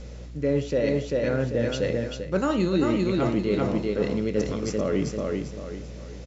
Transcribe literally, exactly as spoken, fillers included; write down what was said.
Damn shag, damn shag, damn shag, damn shag. But now you know, you, you, you can't predict, can't predict. But anyway, that's another story, story, story.